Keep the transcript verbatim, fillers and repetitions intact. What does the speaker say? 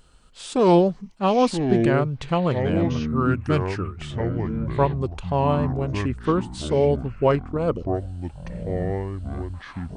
So Alice so, began telling Alice them her adventures, telling from the time when she first saw the White Rabbit, from the time when she